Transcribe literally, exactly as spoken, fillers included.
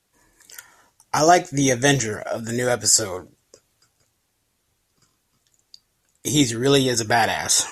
I like the Avenger of the new episode. He's really is a badass.